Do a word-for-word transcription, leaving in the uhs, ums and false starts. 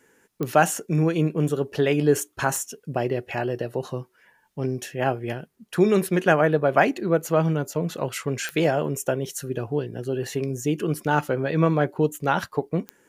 was nur in unsere Playlist passt bei der Perle der Woche. Und ja, wir tun uns mittlerweile bei weit über zweihundert Songs auch schon schwer, uns da nicht zu wiederholen. Also deswegen seht uns nach, wenn wir immer mal kurz nachgucken.